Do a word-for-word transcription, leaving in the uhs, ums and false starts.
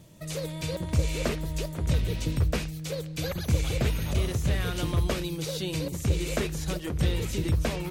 Hear the sound of my money machine. See the six hundred bins, see the chrome